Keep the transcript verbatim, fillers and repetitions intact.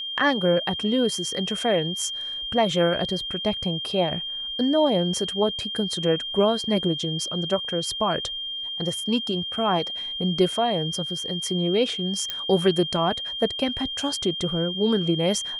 anger at Lewis's interference, pleasure at his protecting care, annoyance at what he considered gross negligence on the doctor's part, and a sneaking pride in defiance of his insinuations over the thought that Kemp had trusted to her womanliness